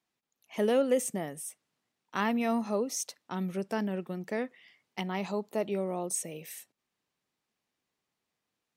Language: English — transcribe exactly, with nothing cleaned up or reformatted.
Hello, listeners. I'm your host, Amruta Nurgunkar, and I hope that you're all safe.